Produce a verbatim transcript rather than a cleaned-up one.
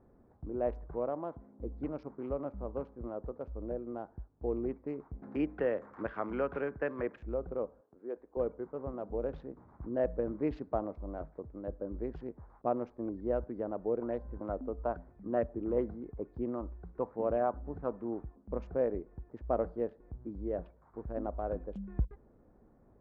μιλάει στη χώρα μας, εκείνος ο πυλώνας που θα δώσει τη δυνατότητα στον Έλληνα πολίτη, είτε με χαμηλότερο είτε με υψηλότερο βιωτικό επίπεδο, να μπορέσει να επενδύσει πάνω στον εαυτό του, να επενδύσει πάνω στην υγεία του, για να μπορεί να έχει τη δυνατότητα να επιλέγει εκείνον το φορέα που θα του προσφέρει τις παροχές υγείας που θα είναι απαραίτητες.